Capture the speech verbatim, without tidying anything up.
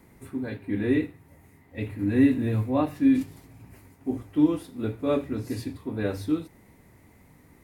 faut calculer et que les, les rois furent pour tous le peuple qui se trouvait à Suse.